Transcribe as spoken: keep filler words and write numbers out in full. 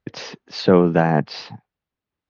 It's so that